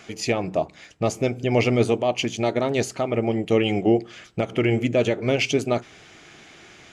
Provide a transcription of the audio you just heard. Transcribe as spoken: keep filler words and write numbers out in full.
policjanta. Następnie możemy zobaczyć nagranie z kamer monitoringu, na którym widać, jak mężczyzna